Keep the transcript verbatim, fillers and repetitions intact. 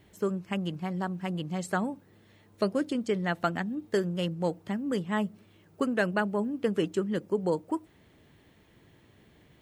xuân hai nghìn không trăm hai mươi lăm hai nghìn không trăm hai mươi sáu. Phần cuối chương trình là phản ánh từ ngày một tháng mười hai, Quân đoàn ba mươi bốn, đơn vị chủ lực của Bộ Quốc